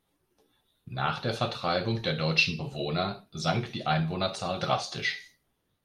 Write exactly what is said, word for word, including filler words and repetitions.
Nach der Vertreibung der deutschen Bewohner sank die Einwohnerzahl drastisch.